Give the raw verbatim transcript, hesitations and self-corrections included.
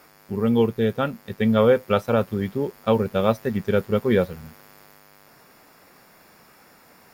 Hurrengo urteetan etengabe plazaratu ditu haur eta gazte literaturako idazlanak.